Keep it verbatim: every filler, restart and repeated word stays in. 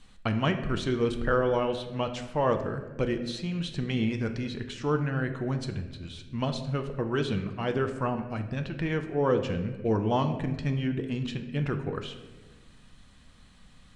I might pursue those parallels much farther, but it seems to me that these extraordinary coincidences must have arisen either from identity of origin or long-continued ancient intercourse.